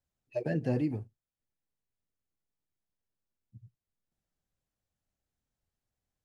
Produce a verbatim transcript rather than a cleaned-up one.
اليابان تقريبا.